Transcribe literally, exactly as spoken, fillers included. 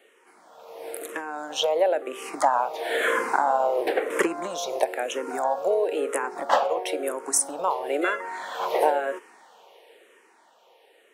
Željela bih da a, približim, da kažem, jogu i da preporučim jogu svima onima a,